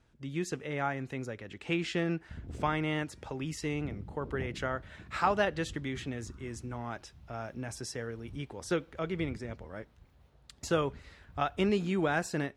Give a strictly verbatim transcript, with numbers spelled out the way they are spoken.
The use of A I in things like education, finance, policing, and corporate H R, how that distribution is is not uh, necessarily equal. So I'll give you an example, right? So uh, in the U S, and it,